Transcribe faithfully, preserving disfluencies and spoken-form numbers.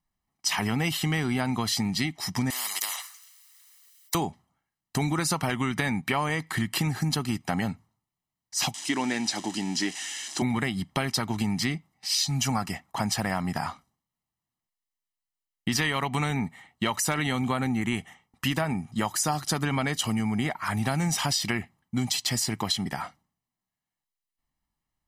자연의 힘에 의한 것인지 구분해야 합니다. 또 동굴에서 발굴된 뼈에 긁힌 흔적이 있다면 석기로 낸 자국인지 동물의 이빨 자국인지 신중하게 관찰해야 합니다. 이제 여러분은 역사를 연구하는 일이 비단 역사학자들만의 전유물이 아니라는 사실을 눈치챘을 것입니다.